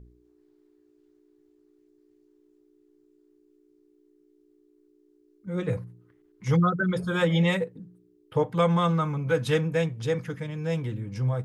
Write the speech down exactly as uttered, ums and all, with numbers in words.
Öyle. Cuma'da mesela yine toplanma anlamında cemden cem kökeninden geliyor. Cuma